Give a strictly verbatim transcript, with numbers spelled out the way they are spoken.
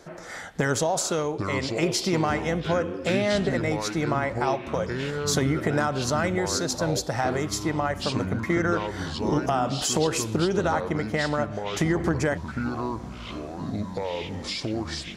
There's also There's an also H D M I input and H D M I an H D M I output. So you can now design your systems to have H D M I from so the computer um, sourced through the document camera to your projector. Um,